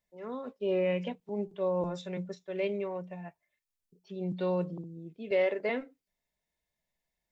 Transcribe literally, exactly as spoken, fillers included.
No, che che appunto sono in questo legno, cioè tinto di di verde